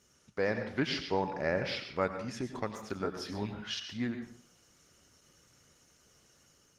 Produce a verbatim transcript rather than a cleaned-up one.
Band Wishbone Ash war diese Konstellation Stil